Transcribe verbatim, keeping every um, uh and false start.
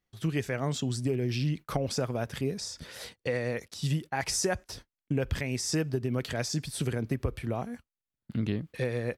surtout référence aux idéologies conservatrices, euh, qui acceptent le principe de démocratie puis de souveraineté populaire. Okay. Euh,